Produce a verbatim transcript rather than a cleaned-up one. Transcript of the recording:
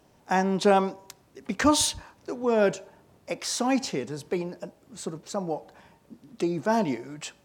And um, because the word excited has been sort of somewhat devalued,